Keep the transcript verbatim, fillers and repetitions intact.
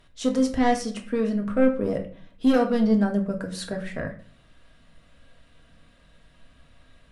Should this passage prove inappropriate, he opened another book of Scripture.